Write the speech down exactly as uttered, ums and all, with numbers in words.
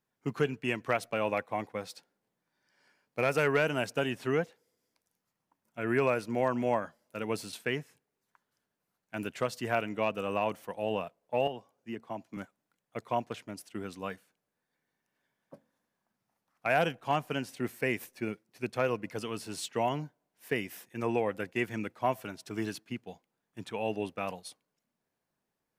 who couldn't be impressed by all that conquest. But as I read and I studied through it, I realized more and more that it was his faith and the trust he had in God that allowed for all, uh, all the accomplishments through his life. I added confidence through faith to, to the title because it was his strong faith in the Lord that gave him the confidence to lead his people into all those battles.